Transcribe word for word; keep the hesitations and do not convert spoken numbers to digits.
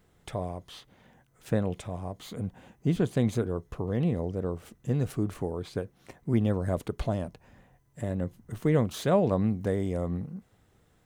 tops, fennel tops, and these are things that are perennial, that are in the food forest that we never have to plant. And if, if we don't sell them, they um,